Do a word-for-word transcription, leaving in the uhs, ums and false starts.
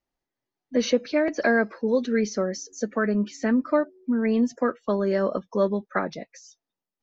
The shipyards are a pooled resource supporting Sembcorp Marine's portfolio of global projects.